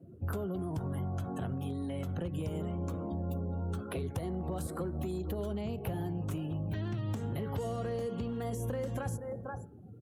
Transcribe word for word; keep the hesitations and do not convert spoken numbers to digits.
piccolo nome tra mille preghiere che il tempo ha scolpito nei canti, nel cuore di Mestre tra sé.